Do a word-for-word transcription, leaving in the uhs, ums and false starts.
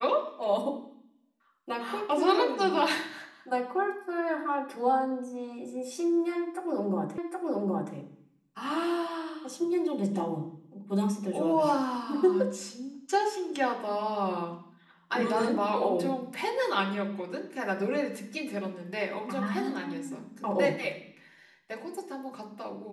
어? 어. 나 콜프. 아, 소름 돋아. 나 콜프 한 좋아한 지 십 년 조금 넘은 것 같아. 조금 넘은 것 같아. 아, 십 년 정도 됐다고. 고등학생 때 좋아해. 우와, 진짜 신기하다. 아니, 나는 막 어. 엄청 팬은 아니었거든? 그냥 나 노래를 듣긴 들었는데 엄청 팬은 아, 아니었어. 근데 어. 내 콘서트 한번 갔다 오고